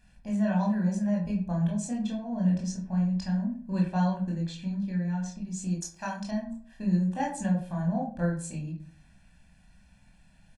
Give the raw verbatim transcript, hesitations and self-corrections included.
Is that all there is in that big bundle? Said Joel in a disappointed tone, who had followed with extreme curiosity to see its contents. Food, that's no fun, old birdseed.